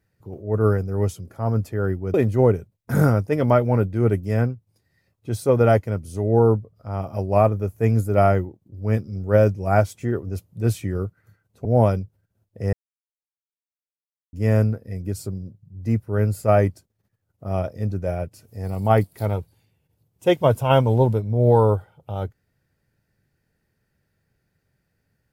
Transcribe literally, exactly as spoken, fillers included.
order, and there was some commentary with it. I enjoyed it. I think I might want to do it again, just so that I can absorb uh, a lot of the things that I went and read last year, this this year, to one, and again, and get some deeper insight uh, into that. And I might kind of take my time a little bit more. Uh,